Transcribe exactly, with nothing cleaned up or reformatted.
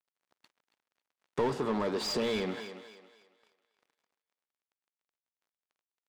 Both of them are the same.